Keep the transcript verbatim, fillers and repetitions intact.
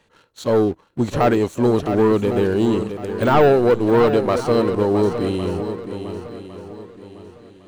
So we try to influence the world that they're in. And I won't want the world that my son to grow up in.